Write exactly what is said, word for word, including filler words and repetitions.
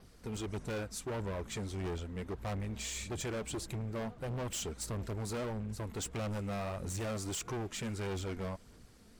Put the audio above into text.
tym, żeby te słowa o księdzu Jerzym, jego pamięć docierała wszystkim do najmłodszych. Stąd to muzeum, są też plany na zjazdy szkół księdza Jerzego.